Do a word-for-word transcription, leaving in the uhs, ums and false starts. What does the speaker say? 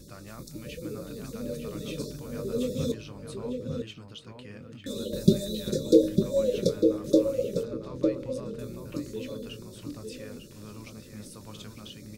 pytania. Myśmy na te pytania starali się odpowiadać na bieżąco. Wydaliśmy też takie biuletyny, gdzie publikowaliśmy na stronie internetowej. Poza tym robiliśmy też konsultacje w różnych miejscowościach naszej gminy.